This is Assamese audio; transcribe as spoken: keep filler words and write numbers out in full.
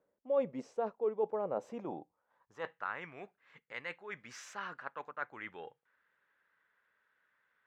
মই বিশ্বাস কৰিব পৰা নাছিলোঁ যে তাই মোক এনেকৈ বিশ্বাসঘাতকতা কৰিব।